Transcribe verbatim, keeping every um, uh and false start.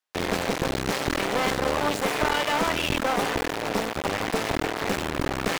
de luces colorido.